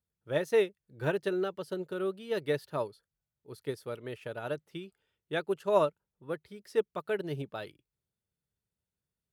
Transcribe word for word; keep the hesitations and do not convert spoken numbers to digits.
वैसे, घर चलना पसंद करोगी या गेस्ट हाउस? उसके स्वर में शरारत थी, या कुछ और, वह ठीक से पकड़ नहीं पाई।